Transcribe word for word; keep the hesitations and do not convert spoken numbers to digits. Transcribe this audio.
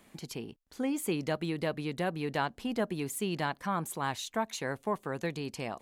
entity. Please see w w w dot p w c dot com slash structure for further details.